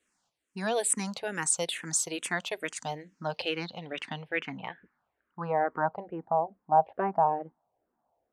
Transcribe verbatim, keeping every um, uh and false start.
You are listening to a message from City Church of Richmond, located in Richmond, Virginia. We are a broken people, loved by God,